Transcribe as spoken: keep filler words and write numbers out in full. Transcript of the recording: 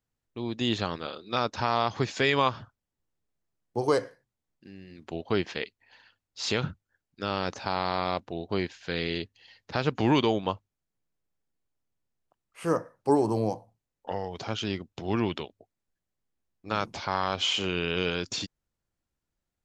陆地上的，那它会飞吗？不会。嗯，不会飞。行，那它不会飞，它是哺乳动物吗？是哺乳动物。哦，它是一个哺乳动物。那嗯，它是体